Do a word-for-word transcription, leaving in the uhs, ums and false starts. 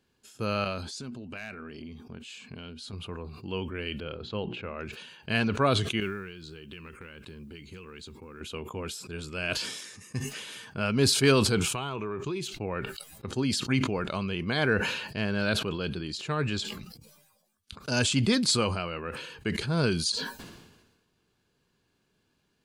Uh, simple battery, which uh, is some sort of low-grade uh, assault charge. And the prosecutor is a Democrat and big Hillary supporter, so of course there's that. uh, Miss Fields had filed a police report, a police report on the matter, and uh, that's what led to these charges. Uh, she did so, however, because